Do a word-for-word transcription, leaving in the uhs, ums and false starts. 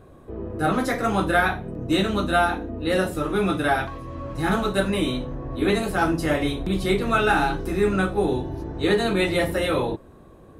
ధర్మచక్ర ముద్ర, దేను ముద్ర లేదా సురభి ముద్ర, ధ్యాన ముద్రని ఏ విధంగా సాధన చేయాలి, ఇవి చేయటం వల్ల శరీరంకు ఏ విధంగా మేలు చేస్తాయో